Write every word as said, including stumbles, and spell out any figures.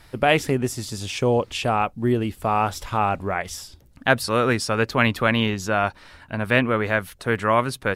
So basically this is just a short, sharp, really fast, hard race. Absolutely. So the twenty twenty is uh, an event where we have two drivers per